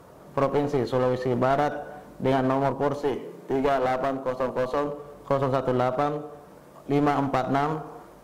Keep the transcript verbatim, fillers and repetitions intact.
Provinsi Sulawesi Barat dengan nomor kursi tiga delapan nol nol nol satu delapan lima empat enam